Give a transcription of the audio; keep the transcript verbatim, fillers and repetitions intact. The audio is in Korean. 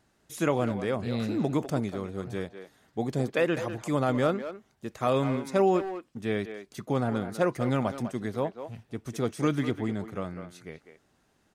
스라고 하는데요. 예. 큰 목욕탕이죠. 그래서 이제 목욕탕에서 때를 다 벗기고 나면 이제 다음 새로 이제 집권하는 새로 경영을 맡은 쪽에서 이제 부채가 줄어들게 보이는 그런 식의